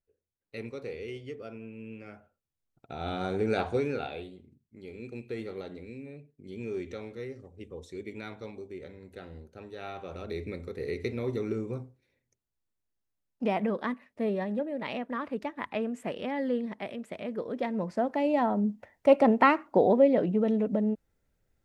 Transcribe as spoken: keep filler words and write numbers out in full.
Em có thể giúp anh à, liên lạc với lại những công ty hoặc là những những người trong cái hiệp hội sữa Việt Nam không? Bởi vì anh cần tham gia vào đó để mình có thể kết nối giao lưu á. Dạ được anh, thì ờ, giống như nãy em nói thì chắc là em sẽ liên hệ, em sẽ gửi cho anh một số cái um, cái contact của ví dụ như bên bên